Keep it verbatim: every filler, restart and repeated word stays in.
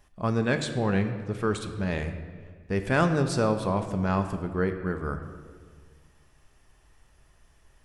On the next morning, the first of May, they found themselves off the mouth of a great river.